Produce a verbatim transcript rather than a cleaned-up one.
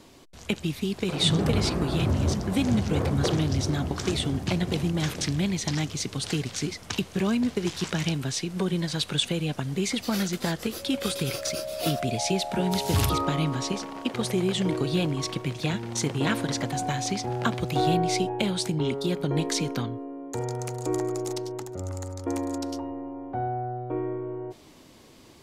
Επειδή οι περισσότερες οικογένειες δεν είναι προετοιμασμένες να αποκτήσουν ένα παιδί με αυξημένες ανάγκες υποστήριξης, η πρώιμη παιδική παρέμβαση μπορεί να σας προσφέρει απαντήσεις που αναζητάτε και υποστήριξη. Οι υπηρεσίες πρώιμης παιδικής παρέμβασης υποστηρίζουν οικογένειες και παιδιά σε διάφορες καταστάσεις από τη γέννηση έως την ηλικία των έξι ετών.